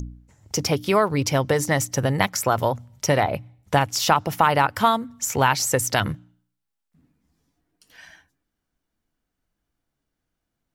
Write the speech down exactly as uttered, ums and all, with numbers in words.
to take your retail business to the next level today. That's shopify.com slash system.